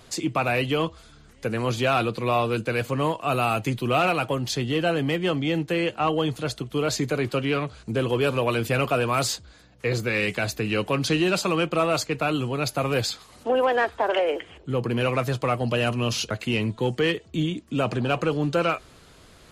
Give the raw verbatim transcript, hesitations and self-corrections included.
Y para ello tenemos ya al otro lado del teléfono a la titular, a la consellera de Medio Ambiente, Agua, Infraestructuras y Territorio del Gobierno valenciano, que además es de Castelló. Consellera Salomé Pradas, ¿qué tal? Buenas tardes. Muy buenas tardes. Lo primero, gracias por acompañarnos aquí en COPE. Y la primera pregunta era,